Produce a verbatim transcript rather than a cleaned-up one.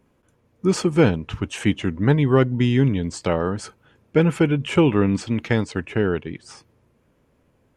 This event, which featured many rugby union stars, benefited children's and cancer charities.